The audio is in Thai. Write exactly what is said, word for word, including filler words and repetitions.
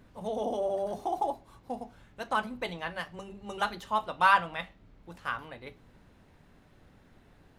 โอ้โหแล้วตอนที่เป็นอย่างนั้นน่ะมึงมึงรับผิดชอบกับบ้านมึงไหมกูถามมึงหน่อยดิ